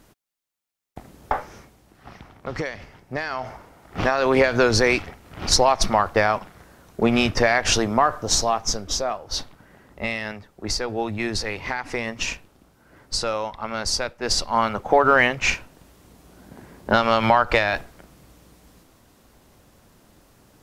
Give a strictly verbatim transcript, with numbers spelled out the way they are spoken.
Okay, now, now that we have those eight slots marked out, we need to actually mark the slots themselves. And we said we'll use a half inch. So I'm going to set this on the quarter inch, and I'm going to mark at